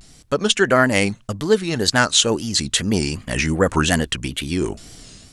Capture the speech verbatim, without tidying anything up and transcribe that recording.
But Mister Darnay, oblivion is not so easy to me as you represent it to be to you.